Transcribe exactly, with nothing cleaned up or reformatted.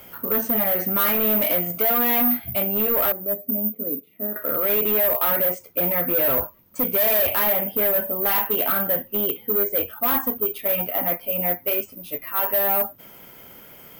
Listeners, my name is Dylan, and you are listening to a Chirp Radio Artist interview. Today, I am here with Lappy on the Beat, who is a classically trained entertainer based in Chicago.